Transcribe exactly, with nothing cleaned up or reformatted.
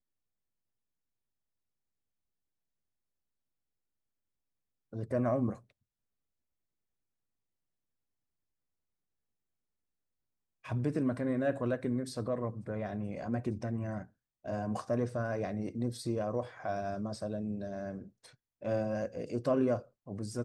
إذا كان عمرك حبيت المكان هناك، ولكن نفسي أجرب يعني أماكن تانية آه، مختلفة. يعني نفسي أروح آه، مثلا آه، آه، إيطاليا، وبالذات